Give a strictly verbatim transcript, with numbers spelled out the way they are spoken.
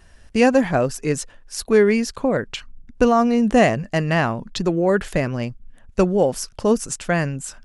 The other house is Squery's Court, belonging then and now to the Ward family, the Wolfes' closest friends.